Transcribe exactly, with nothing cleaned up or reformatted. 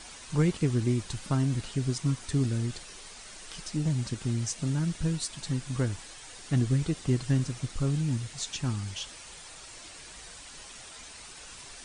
Greatly relieved to find that he was not too late, Kitty leant against the lamp-post to take breath, and waited the advent of the pony and his charge.